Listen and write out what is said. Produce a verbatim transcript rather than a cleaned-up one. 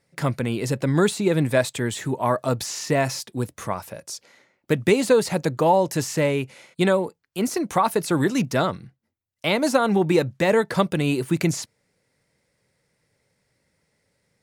company is at the mercy of investors who are obsessed with profits. But Bezos had the gall to say, you know, instant profits are really dumb. Amazon will be a better company if we can